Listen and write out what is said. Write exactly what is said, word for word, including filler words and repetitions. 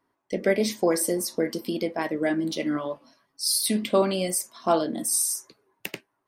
The British forces were defeated by the Roman general Suetonius Paulinus.